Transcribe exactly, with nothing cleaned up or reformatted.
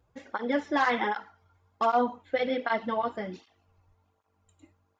On this line are all operated by Northern.